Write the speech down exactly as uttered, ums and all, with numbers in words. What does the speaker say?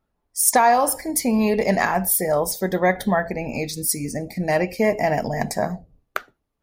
Stiles continued in ad sales for direct marketing agencies in Connecticut and Atlanta.